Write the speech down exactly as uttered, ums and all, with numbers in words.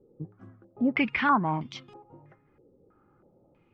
You could comment.